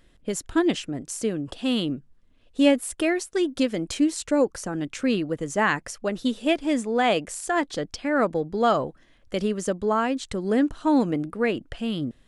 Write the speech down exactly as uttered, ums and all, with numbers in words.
His punishment soon came. He had scarcely given two strokes on a tree with his axe when he hit his leg such a terrible blow that he was obliged to limp home in great pain.